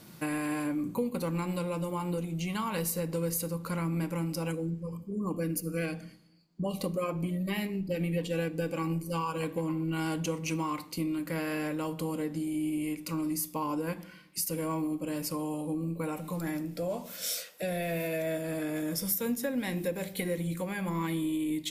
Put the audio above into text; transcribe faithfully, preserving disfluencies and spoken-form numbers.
Eh, comunque, tornando alla domanda originale, se dovesse toccare a me pranzare con qualcuno, penso che molto probabilmente mi piacerebbe pranzare con eh, George Martin, che è l'autore di Il Trono di Spade, visto che avevamo preso comunque l'argomento, eh, sostanzialmente per chiedergli come mai